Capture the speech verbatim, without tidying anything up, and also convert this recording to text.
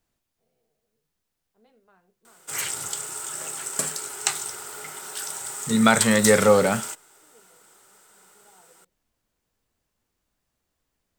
Il margine di errore?